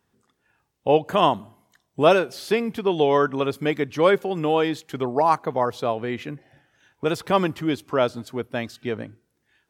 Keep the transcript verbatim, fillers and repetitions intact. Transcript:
Oh, come, let us sing to the Lord. Let us make a joyful noise to the rock of our salvation. Let us come into His presence with thanksgiving.